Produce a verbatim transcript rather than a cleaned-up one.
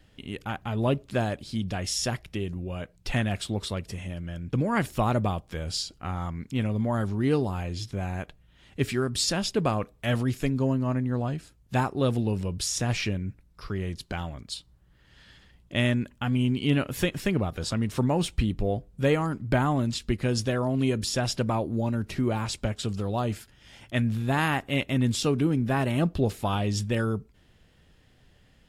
I, I liked that he dissected what ten X looks like to him. And the more I've thought about this, um, you know, the more I've realized that if you're obsessed about everything going on in your life, that level of obsession creates balance. And I mean, you know, th- think about this. I mean, for most people, they aren't balanced because they're only obsessed about one or two aspects of their life. And that, and in so doing, that amplifies their